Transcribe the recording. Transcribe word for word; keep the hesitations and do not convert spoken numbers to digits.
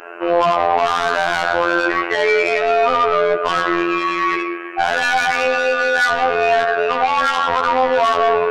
والله على كل شيء قدير. ألا إنهم يثنون صدورهم